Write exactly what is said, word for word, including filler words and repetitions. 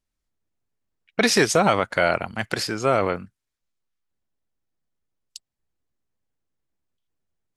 Precisava, cara, mas precisava.